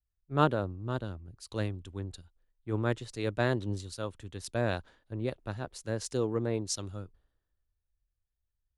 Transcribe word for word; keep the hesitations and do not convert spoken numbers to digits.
"Madam, madam," exclaimed De Winter, "your majesty abandons yourself to despair, and yet perhaps there still remains some hope."